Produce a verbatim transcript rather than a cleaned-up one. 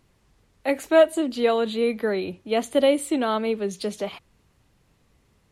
Experts of geology agree, yesterday's tsunami was just a